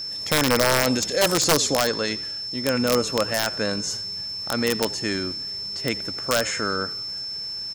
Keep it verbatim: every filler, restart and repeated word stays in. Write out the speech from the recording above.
turn it on just ever so slightly, you're going to notice what happens. I'm able to take the pressure